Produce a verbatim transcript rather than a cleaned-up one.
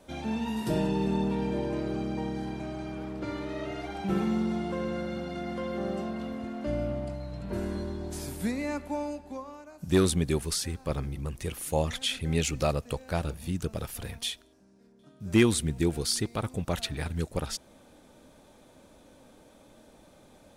Deus me deu você para me manter forte e me ajudar a tocar a vida para frente. Deus me deu você para compartilhar meu coração.